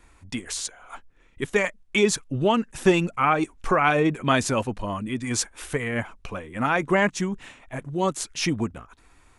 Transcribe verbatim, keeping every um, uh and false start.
Dear sir, if there is one thing I pride myself upon, it is fair play, and I grant you at once she would not.